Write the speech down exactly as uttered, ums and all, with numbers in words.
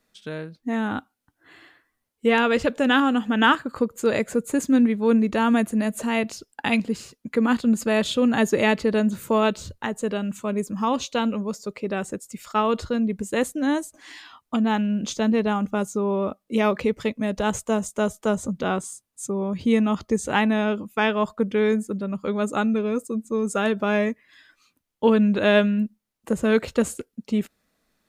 vorgestellt. Ja. Ja, aber ich habe danach auch nochmal nachgeguckt, so Exorzismen, wie wurden die damals in der Zeit eigentlich gemacht? Und es war ja schon, also er hat ja dann sofort, als er dann vor diesem Haus stand und wusste, okay, da ist jetzt die Frau drin, die besessen ist. Und dann stand er da und war so, ja, okay, bringt mir das, das, das, das und das. So, hier noch das eine Weihrauchgedöns und dann noch irgendwas anderes und so, Salbei. Und ähm, das war wirklich das, die